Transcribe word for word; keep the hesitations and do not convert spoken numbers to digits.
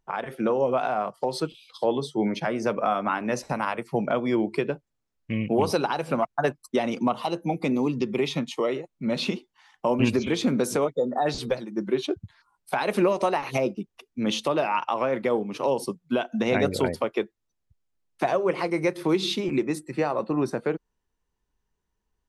عارف اللي هو بقى فاصل خالص ومش عايز ابقى مع الناس انا عارفهم قوي وكده. امم. ووصل عارف لمرحله، يعني مرحله ممكن نقول ديبريشن شويه ماشي. هو مش امم. ديبريشن بس هو كان اشبه لديبريشن. فعارف اللي هو طالع هاجج، مش طالع اغير جو، مش قاصد، لا ده هي جت ايوه ايوه. صدفه كده. فاول حاجه جت في وشي لبست فيها على طول وسافرت.